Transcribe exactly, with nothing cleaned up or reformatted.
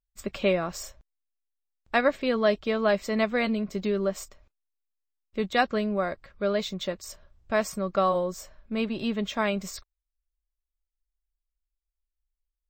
the chaos. Ever feel like your life's a never-ending to-do list? You're juggling work, relationships, personal goals, maybe even trying to